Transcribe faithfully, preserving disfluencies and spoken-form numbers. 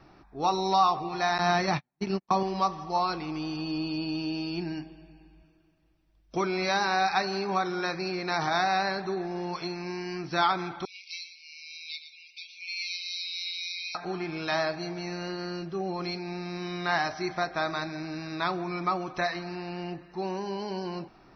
والله لا يهدي القوم الظالمين. قل يا أيها الذين هادوا إن زعمتم لله من دون الناس فتمنوا الموت إن كنتم